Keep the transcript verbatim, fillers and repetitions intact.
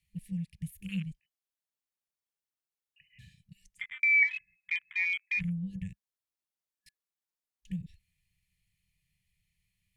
och folk beskrivit råd då.